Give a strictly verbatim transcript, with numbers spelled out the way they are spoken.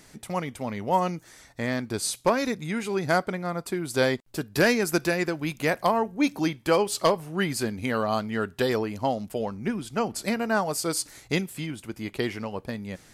twenty twenty-one, and despite it usually happening on a Tuesday, today is the day that we get our weekly dose of reason here on your daily home for news, notes, and analysis infused with the occasional opinion.